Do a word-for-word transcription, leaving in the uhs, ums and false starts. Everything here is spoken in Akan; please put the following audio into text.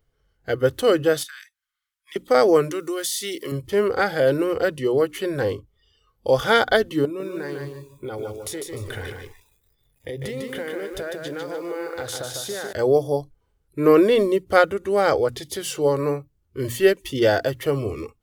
Ebeto dwa sɛ nipa wɔn dodoɔ si mpem ahanu aduɔwɔtwe nan, ɔha aduonu nan na wɔte nkran. Edi nkran no taa gyina hɔ ma asase a ɛwɔ hɔ no ne nipa dodoɔ a wɔtete soɔ no mfie pii a atwa mu no.